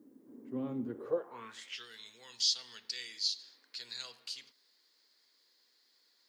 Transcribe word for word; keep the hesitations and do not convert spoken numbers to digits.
Drawing the curtains during warm summer days can help keep